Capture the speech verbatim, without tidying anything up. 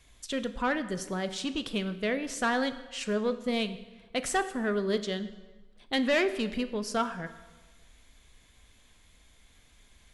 After departed this life, she became a very silent, shriveled thing, except for her religion, and very few people saw her.